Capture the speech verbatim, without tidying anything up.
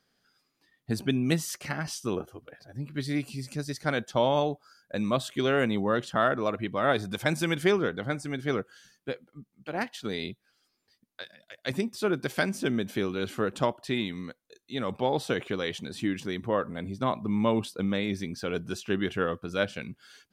has been miscast a little bit. I think because he's kind of tall and muscular and he works hard. A lot of people are, oh, he's a defensive midfielder, defensive midfielder. But but actually, I, I think sort of defensive midfielders for a top team, you know, ball circulation is hugely important. And he's not the most amazing sort of distributor of possession.